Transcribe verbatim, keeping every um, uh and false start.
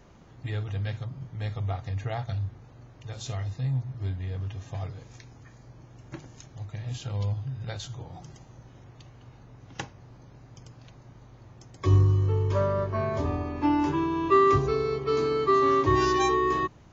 be able to make a make a backing track and that sort of thing, we'll be able to follow it. Okay, so let's go.